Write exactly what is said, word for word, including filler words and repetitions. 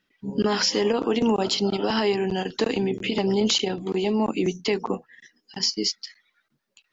Marcelo uri mu bakinnyi bahaye Ronaldo imipira myinshi yavuyemo ibitego (assist)